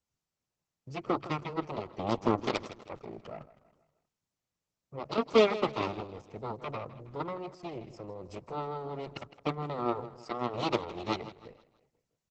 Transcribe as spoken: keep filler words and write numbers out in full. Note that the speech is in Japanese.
塾を聞いたことによって影響を受けるってきたというか、まあ、影響を受けているんですけど、ただ、どのみち、その、受講で買ったものを、その家でも見れるって